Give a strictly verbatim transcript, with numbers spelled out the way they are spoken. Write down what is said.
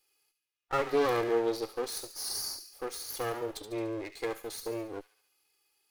Abdul Amr was the first first Sarma to be a careful slaver.